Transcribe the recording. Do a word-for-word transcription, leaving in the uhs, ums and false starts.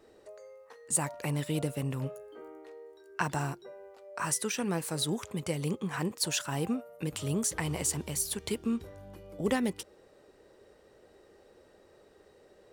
sagt eine Redewendung. Aber hast du schon mal versucht, mit der linken Hand zu schreiben, mit links eine S M S zu tippen oder mit